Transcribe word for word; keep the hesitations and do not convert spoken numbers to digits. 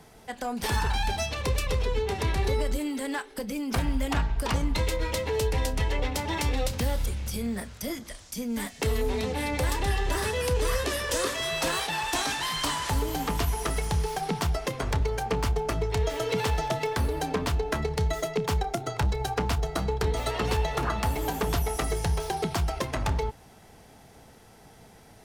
Tom ta kadin dana kadin din dana kadin da tin na da tin na